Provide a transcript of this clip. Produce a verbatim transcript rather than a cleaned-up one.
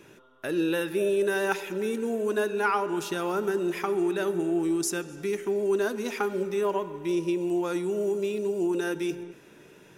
الذين يحملون العرش ومن حوله يسبحون بحمد ربهم ويؤمنون به